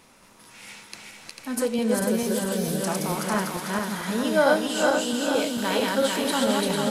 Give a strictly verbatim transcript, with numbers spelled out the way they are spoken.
那这边呢，就是说你们找找看，哪一个树叶，哪一棵树上的两